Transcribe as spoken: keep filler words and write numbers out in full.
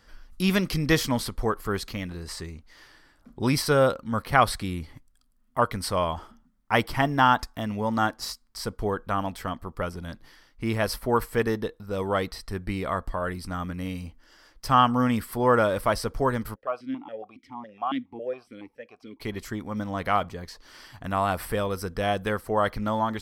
even conditional support for his candidacy. Lisa Murkowski, Arkansas. I cannot and will not support Donald Trump for president. He has forfeited the right to be our party's nominee. Tom Rooney, Florida. If I support him for president, I will be telling my boys that I think it's okay to treat women like objects, and I'll have failed as a dad. Therefore, I can no longer